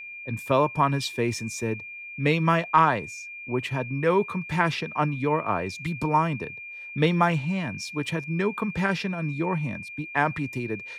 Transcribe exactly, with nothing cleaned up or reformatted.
and fell upon his face and said, May my eyes, which had no compassion on your eyes, be blinded. May my hands, which had no compassion on your hands, be amputated.